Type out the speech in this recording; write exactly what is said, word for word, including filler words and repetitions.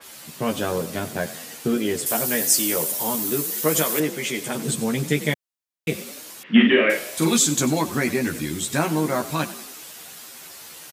Projal Gantak, who is founder and C E O of On Loop. Projal, really appreciate your time this morning. Take care. You do it. To listen to more great interviews, download our podcast.